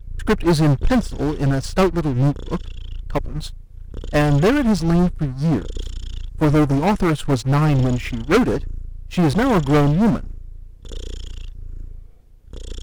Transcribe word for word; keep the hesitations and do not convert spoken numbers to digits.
script is in pencil in a stout little notebook, tuppence, and there it has lain for years, for though the authoress was nine when she wrote it, she is now a grown woman.